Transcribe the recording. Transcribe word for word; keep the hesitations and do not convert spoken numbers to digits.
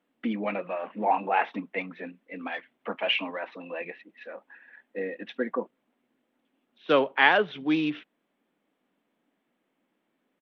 be one of the long lasting things in, in my professional wrestling legacy. So it, it's pretty cool. So as we